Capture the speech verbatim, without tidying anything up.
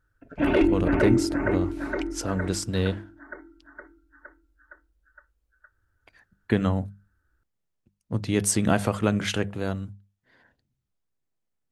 Oder denkst oder sagen würdest, nee, genau. Und die jetzigen einfach lang gestreckt werden.